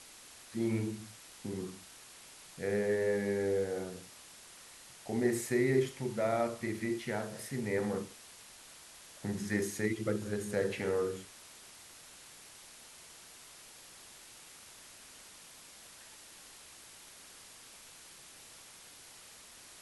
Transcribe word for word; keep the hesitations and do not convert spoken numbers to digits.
Sim, sim. É, comecei a estudar T V, teatro e cinema com dezesseis para dezessete anos.